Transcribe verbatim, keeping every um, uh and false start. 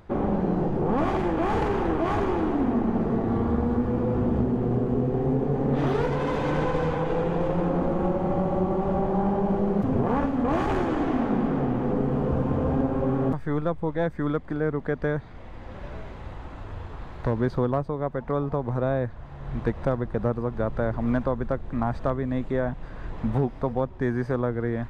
Fuel up हो गया है, फ्यूल अप के लिए रुके थे तो अभी सोलह सौ का पेट्रोल तो भरा है, दिखता है अभी किधर तक जाता है। हमने तो अभी तक नाश्ता भी नहीं किया है, भूख तो बहुत तेज़ी से लग रही है।